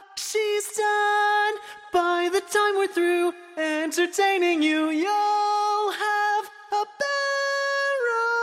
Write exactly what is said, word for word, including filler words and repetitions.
She's done. By the time we're through entertaining you, you'll have a